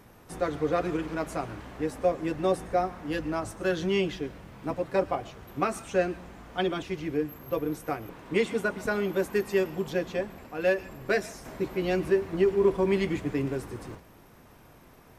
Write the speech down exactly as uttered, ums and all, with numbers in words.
Straż Pożarnej w Rybniku nad Sanem. Jest to jednostka, jedna z prężniejszych na Podkarpaciu. Ma sprzęt, a nie ma siedziby w dobrym stanie. Mieliśmy zapisaną inwestycję w budżecie, ale bez tych pieniędzy nie uruchomilibyśmy tej inwestycji.